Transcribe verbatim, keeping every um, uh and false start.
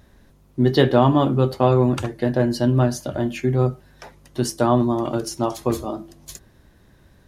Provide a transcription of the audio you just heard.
Mit der Dharma-Übertragung erkennt ein Zen-Meister einen Schüler des Dharma als Nachfolger an.